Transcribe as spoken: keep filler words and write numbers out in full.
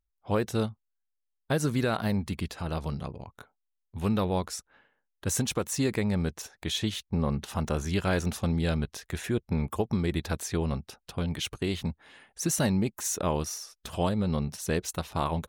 Heute also wieder ein digitaler Wunderwalk. Wunderwalks, das sind Spaziergänge mit Geschichten und Fantasiereisen von mir, mit geführten Gruppenmeditationen und tollen Gesprächen. Es ist ein Mix aus Träumen und Selbsterfahrung,